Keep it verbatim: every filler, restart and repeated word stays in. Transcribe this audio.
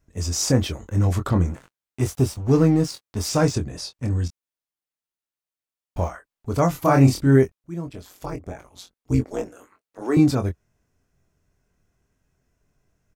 is essential in overcoming them. It's this willingness, decisiveness, and resilience part. With our fighting spirit, we don't just fight battles, we win them. Marines are the